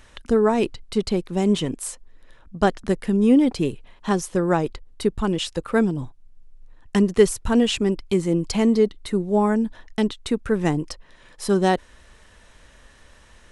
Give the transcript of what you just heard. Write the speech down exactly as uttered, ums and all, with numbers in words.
the right to take vengeance, but the community has the right to punish the criminal. And this punishment is intended to warn and to prevent, so that